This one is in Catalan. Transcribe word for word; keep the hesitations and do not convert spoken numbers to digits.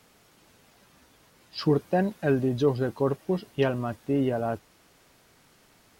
Surten el dijous de Corpus i al matí i a la